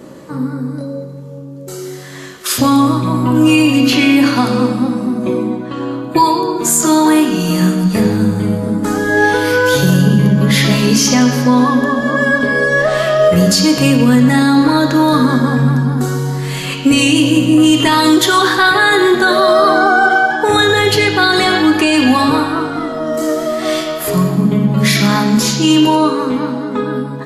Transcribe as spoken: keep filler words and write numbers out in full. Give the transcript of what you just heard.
风雨之后无所谓悠悠，萍水相逢，你却给我那么多。你挡住寒冬，温暖只保留给我，风霜寂寞。